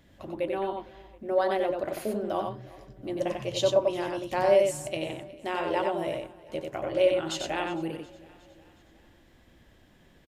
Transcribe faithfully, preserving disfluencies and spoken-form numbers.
como que no, no van a lo profundo, mientras que yo con mis amistades, eh, nada, hablamos de, de problemas, lloramos, gritamos.